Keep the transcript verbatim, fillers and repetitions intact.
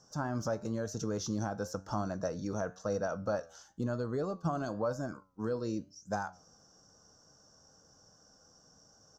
times, like in your situation, you had this opponent that you had played up, but, you know, the real opponent wasn't really that